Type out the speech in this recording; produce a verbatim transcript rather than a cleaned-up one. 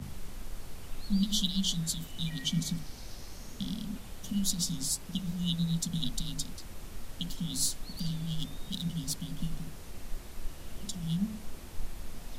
machinations of the actual sort of, uh, processes that really need to be updated because they were put in place by people at the time.